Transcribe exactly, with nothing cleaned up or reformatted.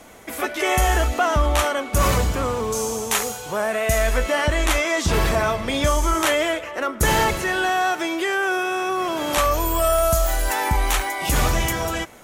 Forget about what I'm going through. Whatever that it is, you help me over it, and I'm back to loving you.